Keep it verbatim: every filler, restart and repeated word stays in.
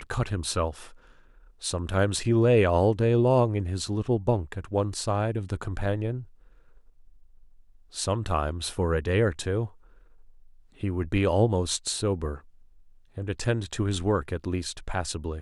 cut himself. Sometimes he lay all day long in his little bunk at one side of the companion. Sometimes, for a day or two, he would be almost sober, and attend to his work at least passably.